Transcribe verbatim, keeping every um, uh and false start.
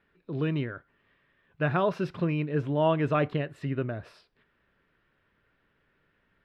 linear. The house is clean as long as I can't see the mess.